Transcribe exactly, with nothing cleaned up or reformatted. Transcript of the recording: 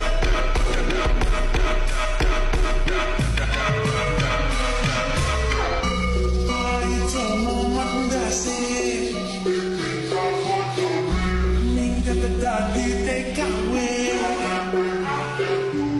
Ninguém vai dar de te